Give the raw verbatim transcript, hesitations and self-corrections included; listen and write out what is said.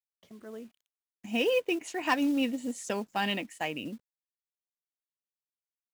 Kimberly. Hey, thanks for having me. This is so fun and exciting.